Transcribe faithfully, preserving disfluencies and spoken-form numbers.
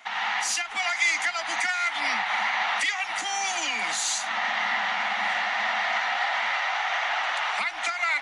Siapa lagi kalau bukan Dion Kools. Hantaran